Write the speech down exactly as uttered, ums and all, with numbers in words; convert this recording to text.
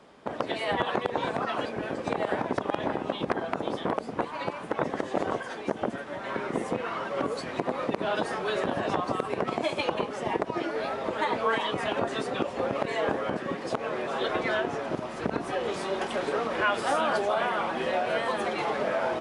Houses.